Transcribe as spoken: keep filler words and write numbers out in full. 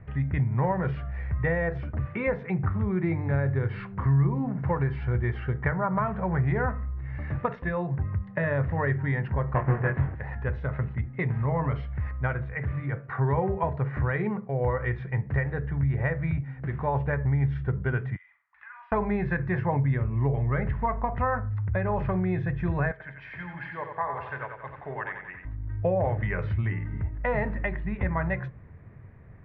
enormous. That's is including uh, the screw for this uh, this uh, camera mount over here, but still uh, for a three inch quadcopter, that that's definitely enormous. Now that's actually a pro of the frame, or it's intended to be heavy because that means stability. It also means that this won't be a long range quadcopter. It also means that you'll have to choose your power setup accordingly, obviously. And actually in my next